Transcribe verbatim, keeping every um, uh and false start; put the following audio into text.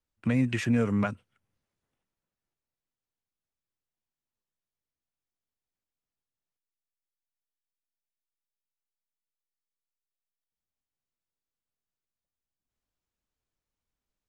Gitmeyi düşünüyorum ben.